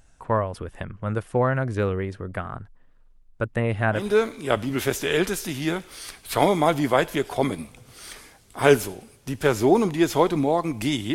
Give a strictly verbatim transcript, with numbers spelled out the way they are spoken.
quarrels with him when the foreign auxiliaries were gone. But they had a ja, Bibelfest der Älteste hier. Schauen wir mal, wie weit wir kommen. Also, die Person, um die es heute Morgen geht,